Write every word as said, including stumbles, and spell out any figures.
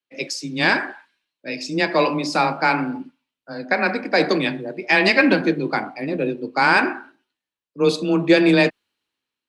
X-nya, X-nya kalau misalkan, kan nanti kita hitung ya, berarti L-nya kan sudah ditentukan, L-nya sudah ditentukan, terus kemudian nilai